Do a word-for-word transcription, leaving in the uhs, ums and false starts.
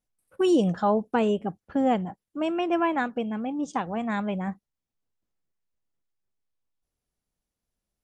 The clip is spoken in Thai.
ผู้หญิงเขาไปกับเพื่อนอ่ะไม่ไม่ได้ว่ายน้ำเป็นนะไม่มีฉากว่ายน้ำเลยนะ